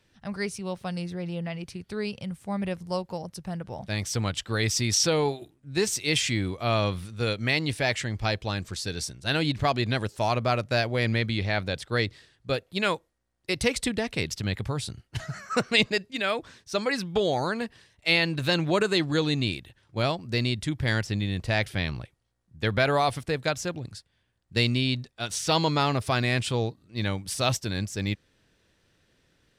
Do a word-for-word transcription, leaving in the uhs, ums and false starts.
I'm Gracie Wolf on News Radio ninety-two point three, informative, local, dependable. Thanks so much, Gracie. So this issue of the manufacturing pipeline for citizens, I know you'd probably never thought about it that way, and maybe you have, that's great. But, you know, it takes two decades to make a person. I mean, it, you know, somebody's born, and then what do they really need? Well, they need two parents. They need an intact family. They're better off if they've got siblings. They need uh, some amount of financial, you know, sustenance. They need